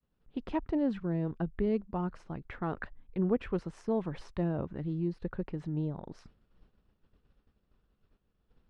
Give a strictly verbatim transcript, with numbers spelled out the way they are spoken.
He kept in his room a big box-like trunk in which was a silver stove that he used to cook his meals.